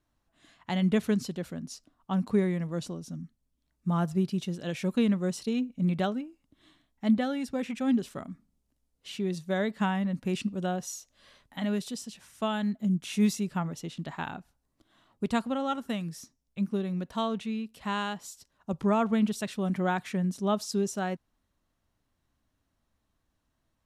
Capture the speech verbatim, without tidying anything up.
and Indifference to Difference on Queer Universalism. Madhvi teaches at Ashoka University in New Delhi, and Delhi is where she joined us from. She was very kind and patient with us, and it was just such a fun and juicy conversation to have. We talk about a lot of things, including mythology, caste, a broad range of sexual interactions, love, suicide.